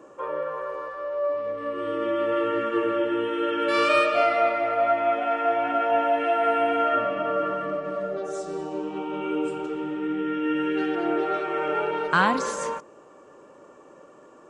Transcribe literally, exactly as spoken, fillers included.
Ars